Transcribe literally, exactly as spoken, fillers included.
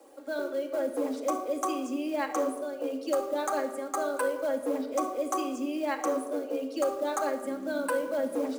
Falei você, esse dia eu sonhei que eu tava sentando em você. Esse dia eu sonhei que eu tava sentando em você.